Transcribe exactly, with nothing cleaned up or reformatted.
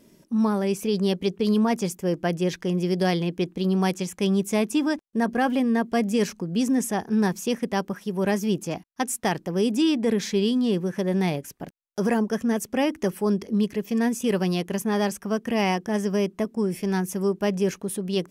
Малое и среднее предпринимательство и поддержка индивидуальной предпринимательской инициативы направлены на поддержку бизнеса на всех этапах его развития, от стартовой идеи до расширения и выхода на экспорт. В рамках нацпроекта Фонд микрофинансирования Краснодарского края оказывает такую финансовую поддержку субъектам